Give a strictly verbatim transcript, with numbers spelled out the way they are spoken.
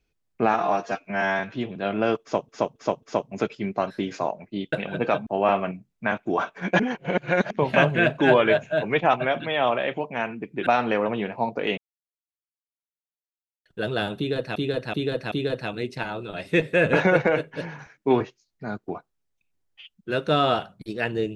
ลาออกจากงานพี่ผมจะเลิกส่งส่งส่งส่งสคริปต์ตอนตีสองพี่เนี่ยผมจะกลับเพราะว่ามันน่ากลัว ผมฟังผมกลัวเลยผมไม่ทำแล้วไม่เอาแล้วไอ้พวกงานดึกๆบ้านเร็วแล้วมาอยู่ในห้องตัวเองหลังๆพี่ก็ทำพี่ก็ทำพี่ก็ทำพี่ก็ทำให้เช้าหน่อย อุ้ยน่ากลัวแล้วก็อีกอันนึง